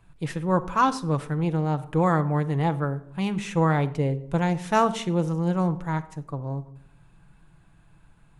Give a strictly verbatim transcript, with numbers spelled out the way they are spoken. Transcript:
If it were possible for me to love Dora more than ever, I am sure I did, but I felt she was a little impracticable.